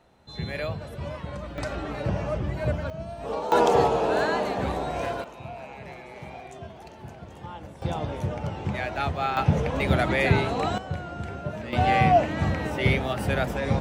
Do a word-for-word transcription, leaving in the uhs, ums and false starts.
Primero. Ya tapa Nicolás Peri. Seguimos cero a cero.